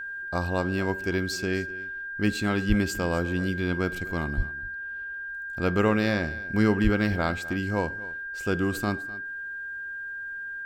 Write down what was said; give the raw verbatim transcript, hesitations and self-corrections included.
a hlavně o kterém si většina lidí myslela, že nikdy nebude překonaný. LeBron je můj oblíbený hráč, kterýho sleduju snad